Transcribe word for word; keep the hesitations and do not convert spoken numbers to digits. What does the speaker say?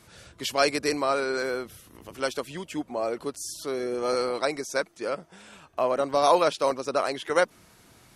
geschweige denn mal äh, vielleicht auf YouTube mal kurz äh, reingesappt, ja. Aber dann war er auch erstaunt, was er da eigentlich gerappt